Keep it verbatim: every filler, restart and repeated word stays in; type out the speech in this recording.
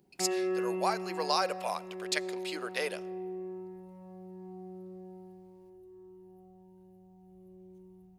that are widely relied upon to protect computer data.